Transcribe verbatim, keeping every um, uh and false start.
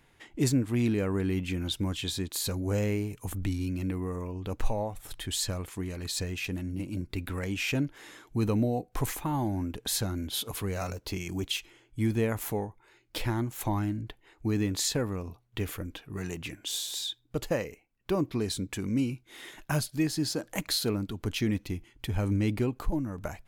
isn't really a religion as much as it's a way of being in the world, a path to self-realization and integration with a more profound sense of reality, which you therefore can find within several different religions. But hey, don't listen to me, as this is an excellent opportunity to have Miguel Conner back